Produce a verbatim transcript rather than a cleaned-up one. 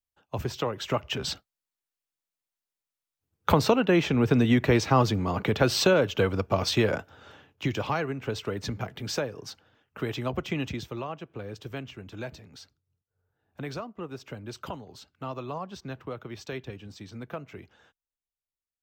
of historic structures. Consolidation within the U K's housing market has surged over the past year due to higher interest rates impacting sales, creating opportunities for larger players to venture into lettings. An example of this trend is Connells, now the largest network of estate agencies in the country,